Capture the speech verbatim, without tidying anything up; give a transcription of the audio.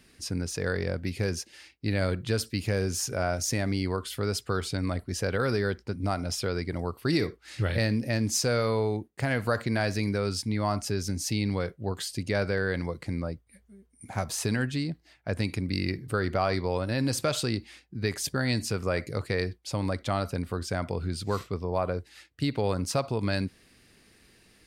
in this area, because, you know, just because uh, SAM-E works for this person, like we said earlier, it's not necessarily going to work for you. Right. And, and so kind of recognizing those nuances and seeing what works together and what can like have synergy, I think can be very valuable. And, and especially the experience of like, okay, someone like Jonathan, for example, who's worked with a lot of people in supplement,